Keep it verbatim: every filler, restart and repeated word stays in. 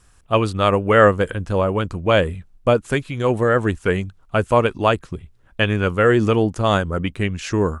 I was not aware of it until I went away, but thinking over everything, I thought it likely, and in a very little time I became sure.